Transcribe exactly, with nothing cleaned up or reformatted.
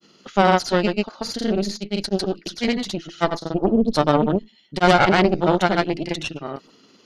Fahrzeuge gekostet, und es liegt zum identischen Fahrzeugen und Nutzerraum, da einige Bauteile identisch waren.